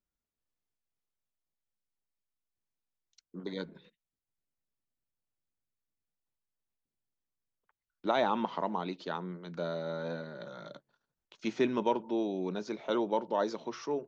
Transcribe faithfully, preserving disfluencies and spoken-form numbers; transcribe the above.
بجد؟ لا يا عم، حرام عليك يا عم. ده في فيلم برضو نازل حلو برضو، عايز اخشه.